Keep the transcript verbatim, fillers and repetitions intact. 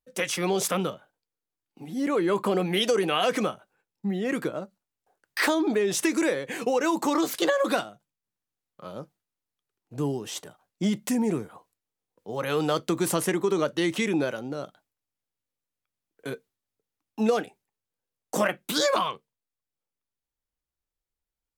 って注文したんだ。見ろよこの緑の悪魔、見えるか？勘弁してくれ。俺を殺す気なのか？あ？どうした？言ってみろよ。俺を納得させることができるならな。え、何？これピーマン？